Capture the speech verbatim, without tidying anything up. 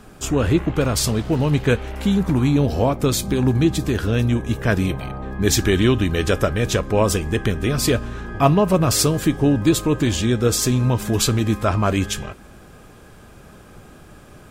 sua recuperação econômica, que incluíam rotas pelo Mediterrâneo e Caribe. Nesse período, imediatamente após a independência, a nova nação ficou desprotegida sem uma força militar marítima.